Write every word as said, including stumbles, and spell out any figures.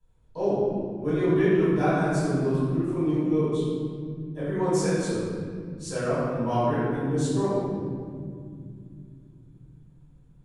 Oh, William did look that handsome in those beautiful new clothes. Everyone said so. Sarah and Margaret and Miss Crowe.